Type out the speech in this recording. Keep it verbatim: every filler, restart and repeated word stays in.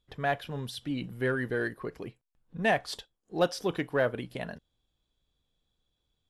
to maximum speed very, very quickly. Next, let's look at gravity cannon.